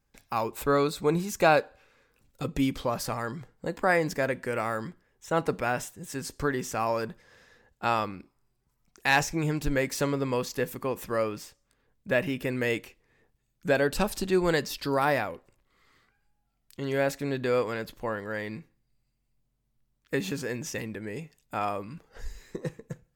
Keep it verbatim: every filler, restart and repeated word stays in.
out throws when he's got a B plus arm. Like Brian's got a good arm. It's not the best. It's just pretty solid. Um, asking him to make some of the most difficult throws that he can make that are tough to do when it's dry out. And you ask him to do it when it's pouring rain. It's just insane to me. Um,